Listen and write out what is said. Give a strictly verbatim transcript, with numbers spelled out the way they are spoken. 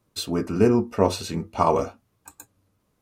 with little processing power.